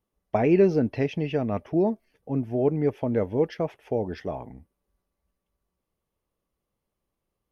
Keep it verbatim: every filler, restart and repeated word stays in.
Beide sind technischer Natur und wurden mir von der Wirtschaft vorgeschlagen.